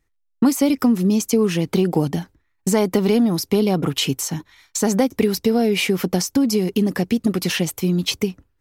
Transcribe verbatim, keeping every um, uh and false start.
Мы с Эриком вместе уже три года. За это время успели обручиться, создать преуспевающую фотостудию и накопить на путешествие мечты.